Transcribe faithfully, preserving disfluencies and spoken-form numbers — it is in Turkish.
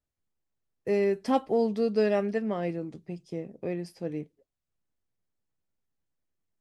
Ee, tap olduğu dönemde mi ayrıldı peki? Öyle sorayım.